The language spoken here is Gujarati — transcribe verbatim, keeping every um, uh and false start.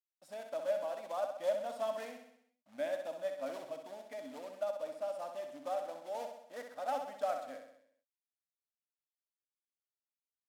તમે મારી વાત કેમ ન સાંભળી? મેં તમને કહ્યું હતું કે લોનના પૈસા સાથે જુગાર રમવો એ ખરાબ વિચાર છે.